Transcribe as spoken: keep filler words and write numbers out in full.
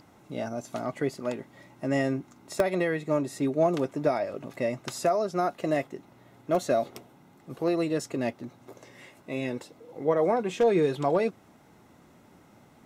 Yeah, that's fine. I'll trace it later. And then secondary is going to C one with the diode. Okay, the cell is not connected. No cell. Completely disconnected. And what I wanted to show you is my wave